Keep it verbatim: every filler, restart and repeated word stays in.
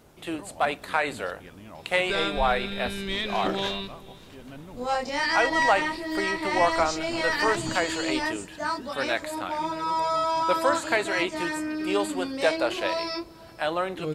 by Kayser, K A Y S E R. I would like for you to work on the first Kayser etude for next time. The first Kayser etude deals with détaché and learn to